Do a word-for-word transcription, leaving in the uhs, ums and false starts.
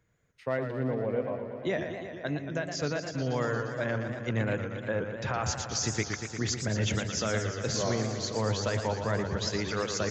Tradesman or whatever. Yeah, and that so that's more um, in a, a task-specific risk management, so a SWIMS or a safe operating procedure or a safe